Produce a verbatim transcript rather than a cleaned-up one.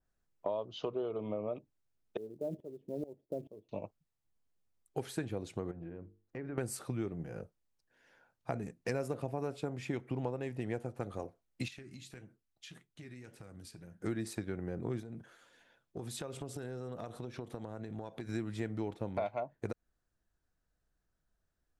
Abi soruyorum hemen. Evden çalışma mı, ofisten çalışma mı? Ofisten çalışma bence ya. Evde ben sıkılıyorum ya. Hani en azından kafada açacağım bir şey yok. Durmadan evdeyim. Yataktan kal. İşe işten çık geri yatağa mesela. Öyle hissediyorum yani. O yüzden ofis çalışmasında en azından arkadaş ortamı hani muhabbet edebileceğim bir ortam var. Aha. Ya da